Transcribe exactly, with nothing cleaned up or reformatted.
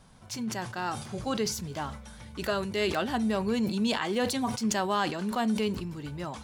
확진자가 보고됐습니다. 이 가운데 열한 명은 이미 알려진 확진자와 연관된 인물이며